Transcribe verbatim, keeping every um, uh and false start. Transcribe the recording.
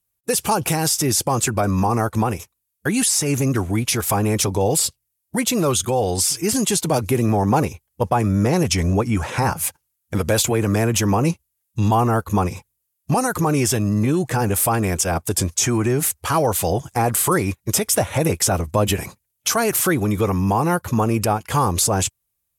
This podcast is sponsored by Monarch Money. Are you saving to reach your financial goals? Reaching those goals isn't just about getting more money, but by managing what you have. And the best way to manage your money? Monarch Money. Monarch Money is a new kind of finance app that's intuitive, powerful, ad-free, and takes the headaches out of budgeting. Try it free when you go to monarch money dot com slash